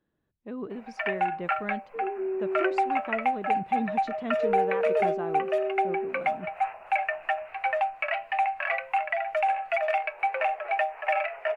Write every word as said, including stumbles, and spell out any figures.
It w it was very different. The first week, I really didn't pay much attention to that because I was overwhelmed.